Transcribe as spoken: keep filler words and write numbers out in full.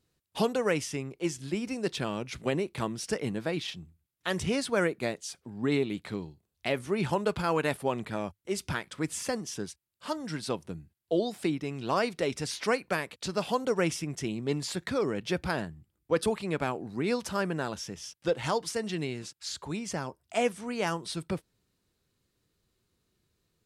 Honda Racing is leading the charge when it comes to innovation. And here's where it gets really cool. Every Honda-powered F one car is packed with sensors, hundreds of them, all feeding live data straight back to the Honda Racing team in Sakura, Japan. We're talking about real-time analysis that helps engineers squeeze out every ounce of performance